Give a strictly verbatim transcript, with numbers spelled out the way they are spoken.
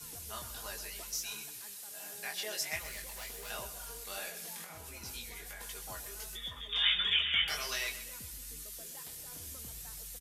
unpleasant. You can see uh, Nachelle is handling it quite well, but probably is eager to get back to a more neutral. Got a leg.